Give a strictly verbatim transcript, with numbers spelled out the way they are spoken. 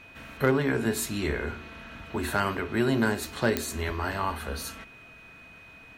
Earlier this year, we found a really nice place near my office.